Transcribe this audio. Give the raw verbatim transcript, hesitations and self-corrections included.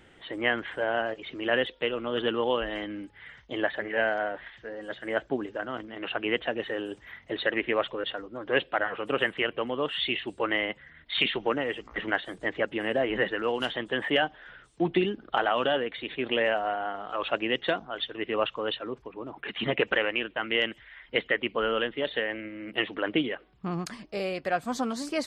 enseñanza y similares, pero no desde luego en, en la sanidad en la sanidad pública, ¿no? En, en Osakidetza, que es el, el Servicio Vasco de Salud, ¿no? Entonces, para nosotros, en cierto modo, sí supone sí supone es, es una sentencia pionera y desde luego una sentencia útil a la hora de exigirle a, a Osakidetza, al Servicio Vasco de Salud, pues bueno, que tiene que prevenir también este tipo de dolencias en, en su plantilla. Uh-huh. Eh, pero, Alfonso, no sé si es